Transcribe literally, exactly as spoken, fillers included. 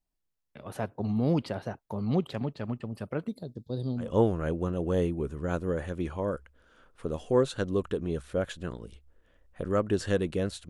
O sea, con mucha, o sea, con mucha, mucha, mucha, mucha práctica te puedes... I own I went away with rather a heavy heart, for the horse had looked at me affectionately, had rubbed his head against